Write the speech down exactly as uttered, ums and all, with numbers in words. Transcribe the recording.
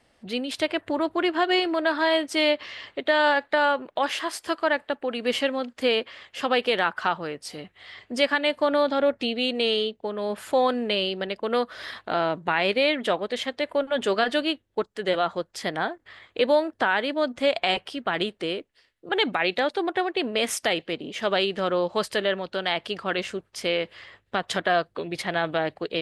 জিনিসটাকে পুরোপুরিভাবেই মনে হয় যে এটা একটা অস্বাস্থ্যকর একটা পরিবেশের মধ্যে সবাইকে রাখা হয়েছে, যেখানে কোনো ধরো টিভি নেই, কোনো ফোন নেই, মানে কোনো আহ, বাইরের জগতের সাথে কোনো যোগাযোগই করতে দেওয়া হচ্ছে না। এবং তারই মধ্যে একই বাড়িতে, মানে বাড়িটাও তো মোটামুটি মেস টাইপেরই, সবাই ধরো হোস্টেলের মতন একই ঘরে শুচ্ছে, পাঁচ ছটা বিছানা বা